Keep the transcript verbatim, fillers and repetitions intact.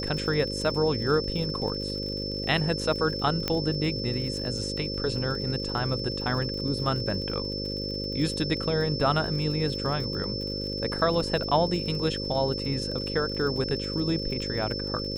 country at several European courts, and had suffered untold indignities as a state prisoner in the time of the tyrant Guzman Bento, used to declare in Donna Emilia's drawing room that Carlos had all the English qualities of character with a truly patriotic heart.